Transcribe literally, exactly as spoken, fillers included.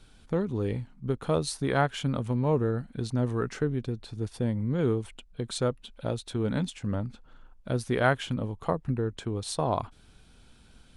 Thirdly, because the action of a motor is never attributed to the thing moved, except as to an instrument, as the action of a carpenter to a saw.